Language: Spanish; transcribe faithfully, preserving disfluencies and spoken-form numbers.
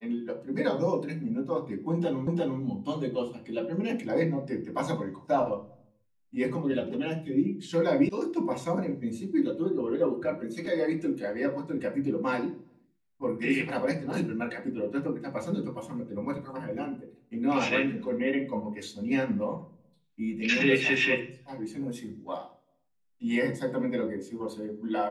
en los primeros dos o tres minutos te cuentan un, cuentan un montón de cosas que la primera vez que la ves no te, te pasa por el costado. Y es como que la primera vez que vi, yo la vi, todo esto pasaba en el principio y lo tuve que volver a buscar. Pensé que había visto el que había puesto el capítulo mal, porque dije, para, para, este no es el primer capítulo, todo esto que está pasando, esto pasando, te lo muestro más adelante. Y no, sí. Arranca con Eren como que soñando y teniendo sí, esa, sí, sí. esa visión de decir, wow. Y es exactamente lo que decís vos, la,